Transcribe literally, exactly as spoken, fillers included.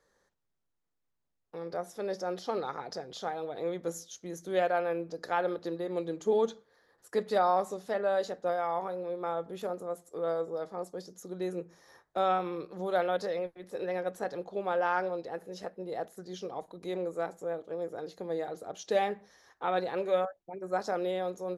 Und das finde ich dann schon eine harte Entscheidung, weil irgendwie bist, spielst du ja dann in, gerade mit dem Leben und dem Tod. Es gibt ja auch so Fälle, ich habe da ja auch irgendwie mal Bücher und sowas oder so Erfahrungsberichte zugelesen, ähm, wo dann Leute irgendwie z- längere Zeit im Koma lagen und eigentlich hatten die Ärzte die schon aufgegeben, gesagt, so, ja, bringt nichts, eigentlich können wir hier alles abstellen. Aber die Angehörigen dann gesagt haben, nee und so,